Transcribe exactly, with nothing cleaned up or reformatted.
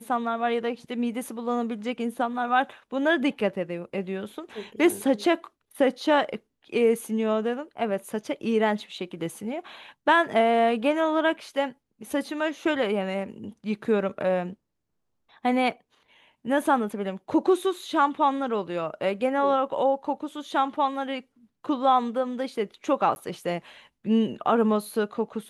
insanlar var ya da işte midesi bulanabilecek insanlar var. Bunlara dikkat ede- ediyorsun. Ve Kesinlikle. saça saça e, siniyor dedim. Evet, saça iğrenç bir şekilde siniyor. Ben e, genel olarak işte saçımı şöyle yani yıkıyorum. E, hani nasıl anlatabilirim? Kokusuz şampuanlar oluyor. E, genel Hı. olarak o kokusuz şampuanları kullandığımda işte çok az işte m, aroması, kokusu